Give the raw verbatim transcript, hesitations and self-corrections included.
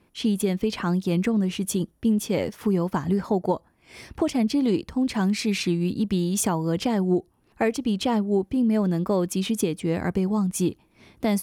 是一件非常严重的事情，并且负有法律后果。破产之旅通常是始于一笔小额债务，而这笔债务并没有能够及时解决而被忘记，但